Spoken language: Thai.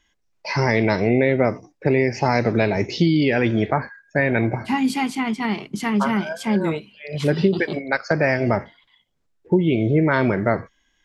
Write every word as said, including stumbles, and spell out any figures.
ถ่ายหนังในแบบทะเลทรายแบบหลายๆที่อะไรอย่างงี้ปะใช่นั้นปะใช่ใช่ใช่ใช่ใช่อ่าใช่ใช่เลย โอเคแล้วที่เป็นนักแสดงแบบผู้หญิงที่มาเหมือนแบบ